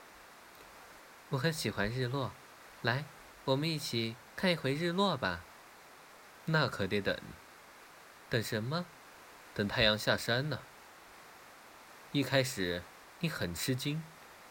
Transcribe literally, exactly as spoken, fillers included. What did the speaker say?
我很喜欢日落，来，我们一起看一回日落吧。那可得等。等什么？等太阳下山呢。一开始你很吃惊，